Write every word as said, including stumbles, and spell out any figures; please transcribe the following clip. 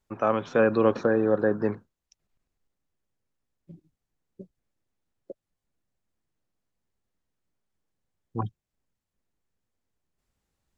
انت عامل فيها إيه؟ دورك فيها ايه ولا ايه الدنيا؟